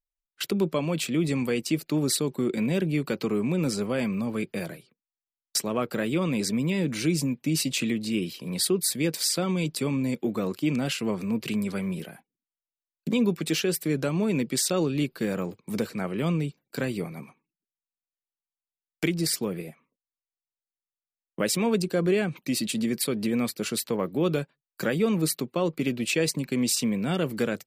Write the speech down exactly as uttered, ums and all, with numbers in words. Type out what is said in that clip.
чтобы помочь людям войти в ту высокую энергию, которую мы называем новой эрой. Слова Крайона изменяют жизнь тысячи людей и несут свет в самые темные уголки нашего внутреннего мира. Книгу «Путешествие домой» написал Ли Кэрролл, вдохновленный Крайоном. Предисловие. восьмого декабря тысяча девятьсот девяносто шестого года Крайон выступал перед участниками семинара в городке